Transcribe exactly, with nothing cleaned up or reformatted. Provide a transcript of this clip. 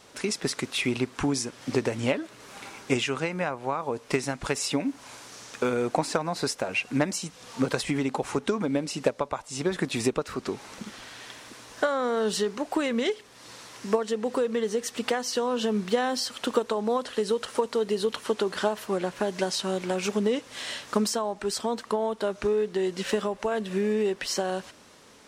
Parce que tu es l'épouse de Daniel et j'aurais aimé avoir tes impressions euh, concernant ce stage. Même si bon, tu as suivi les cours photo, mais même si tu n'as pas participé parce que tu ne faisais pas de photos. Euh, j'ai beaucoup aimé. Bon, j'ai beaucoup aimé les explications. J'aime bien, surtout quand on montre les autres photos des autres photographes à la fin de la, de la journée. Comme ça, on peut se rendre compte un peu des différents points de vue et puis ça...